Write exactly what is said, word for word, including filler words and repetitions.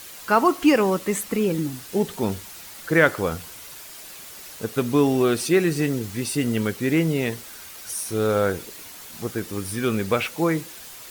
Кого первого ты стрельнул? Утку. Кряква. Это был селезень в весеннем оперении с вот этой вот зеленой башкой.